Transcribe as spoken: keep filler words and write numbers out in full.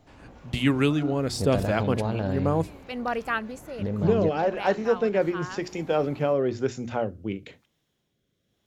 Do you really want to stuff that much meat in your mouth? No, I, I don't think I've eaten sixteen thousand calories this entire week.